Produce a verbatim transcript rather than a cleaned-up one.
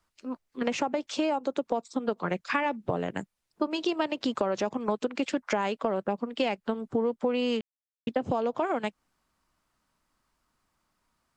উম, মানে সবাই খেয়ে অন্তত পছন্দ করে, খারাপ বলে না। তুমি কি মানে কি করো যখন নতুন কিছু ট্রাই করো, তখন কি একদম পুরোপুরি এটা ফলো করো না?